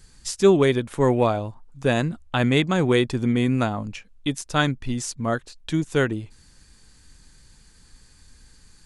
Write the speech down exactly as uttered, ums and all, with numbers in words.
Still waited for a while. Then, I made my way to the main lounge. Its timepiece marked two thirty.